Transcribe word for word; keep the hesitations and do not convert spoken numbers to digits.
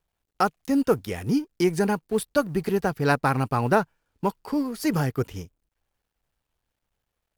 अत्यन्त ज्ञानी एकजना पुस्तक विक्रेता फेला पार्न पाउँदा म खुसी भएको थिएँ।